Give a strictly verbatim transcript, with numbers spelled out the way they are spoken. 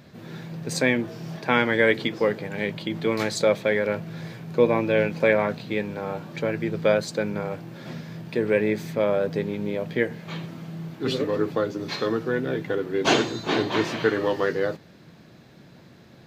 At the same time, I gotta keep working. I gotta keep doing my stuff. I gotta go down there and play hockey and uh, try to be the best and uh, get ready if uh, they need me up here. There's some butterflies in the stomach right now. You kind of anticipating what might happen.